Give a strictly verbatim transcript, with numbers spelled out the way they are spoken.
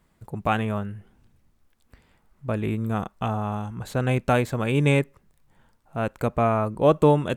Kung paano yun. Bali yun nga, uh, masanay tayo sa mainit. At kapag autumn,